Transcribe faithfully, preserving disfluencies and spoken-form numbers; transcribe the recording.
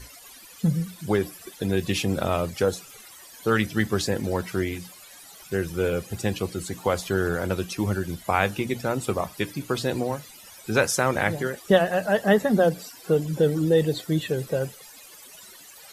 mm-hmm. with an addition of just thirty-three percent more trees. There's the potential to sequester another two hundred five gigatons, so about fifty percent more. Does that sound accurate? Yeah, yeah I, I think that's the, the latest research that